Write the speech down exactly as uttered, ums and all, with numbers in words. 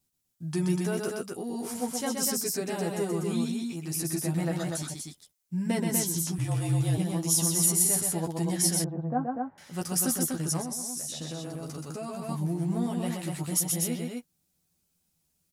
de méthode aux frontières de ce que tolère la théorie et de ce que permet la pratique. Même si nous pouvions réunir les conditions nécessaires pour obtenir ce résultat, votre simple présence, la chaleur de votre corps, vos mouvements, l'air que vous respirez,